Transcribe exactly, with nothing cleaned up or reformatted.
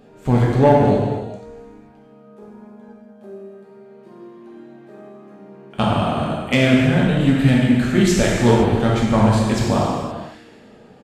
For the global, uh, and apparently you can increase that global production bonus as well.